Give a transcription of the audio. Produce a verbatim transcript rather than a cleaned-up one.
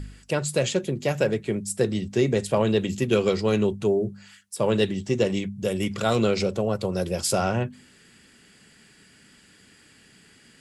Quand tu t'achètes une carte avec une petite habilité, ben, tu peux avoir une habilité de rejoindre un autre tour, tu peux avoir une habilité d'aller, d'aller prendre un jeton à ton adversaire.